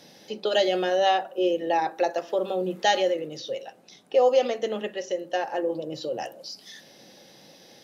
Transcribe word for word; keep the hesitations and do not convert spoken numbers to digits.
opositora llamada eh, la Plataforma Unitaria de Venezuela, que obviamente nos representa a los venezolanos.